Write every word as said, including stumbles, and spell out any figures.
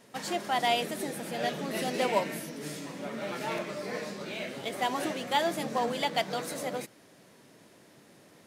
Para esta sensacional función de Vox. Estamos ubicados en Coahuila catorce cero.